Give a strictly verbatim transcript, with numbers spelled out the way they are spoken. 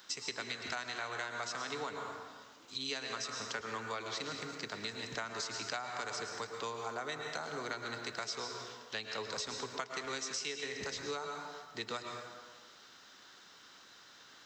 si es que también estaban elaboradas en base a marihuana. Y además se encontraron hongos alucinógenos que también estaban dosificados para ser puestos a la venta, logrando en este caso la incautación por parte de los ese siete de esta ciudad de todas